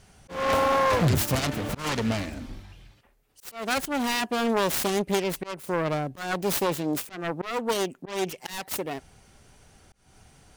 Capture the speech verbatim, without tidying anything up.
It's time for Florida Man. So that's what happened with Saint Petersburg, Florida. Bad decisions from a road rage accident.